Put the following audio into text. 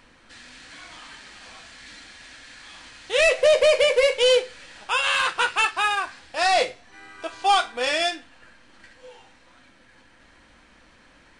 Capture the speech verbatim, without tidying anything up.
Hey! The fuck, man?